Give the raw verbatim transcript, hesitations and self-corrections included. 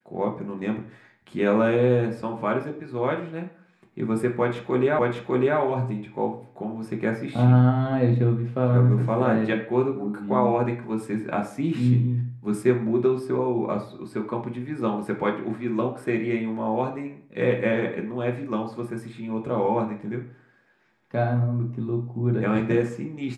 Co-op, eu não lembro, que ela é, são vários episódios, né? E você pode escolher a, pode escolher a ordem de qual, como você quer assistir. Ah, eu já ouvi Já falar ouviu nessa falar? De série. acordo com com a Ouvi. ordem que você assiste, Sim. você muda o seu, a- o seu campo de visão. Você pode, o vilão que seria em uma ordem é, é- não é vilão se você assistir em outra ordem, entendeu? Caramba, que loucura, É uma ideia cara. sinistra.